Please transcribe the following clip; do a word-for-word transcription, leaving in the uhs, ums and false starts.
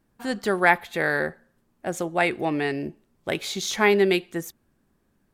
the director as a white woman, like she's trying to make this